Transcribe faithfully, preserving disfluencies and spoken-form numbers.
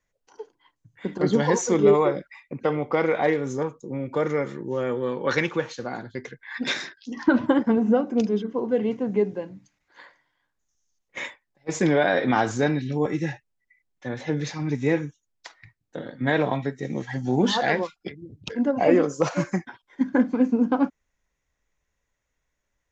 كنت كنت بشوف بحسه اوفر اللي ريتد. هو انت مكرر، ايوه بالظبط، ومكرر و... و... واغانيك وحشه بقى على فكره. بالظبط كنت بشوفه اوفر ريتد جدا. تحس ان بقى مع الزن اللي هو ايه ده، انت ما بتحبش عمرو دياب؟ طب ماله عمرو دياب، ما بحبهوش عادي. الهضبه، انت ما ايوه بتحبش. بالظبط. بالظبط.